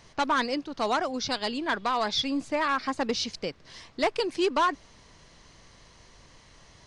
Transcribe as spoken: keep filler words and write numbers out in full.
طبعا انتوا طوارئ وشغالين أربعة وعشرين ساعه حسب الشفتات، لكن في بعض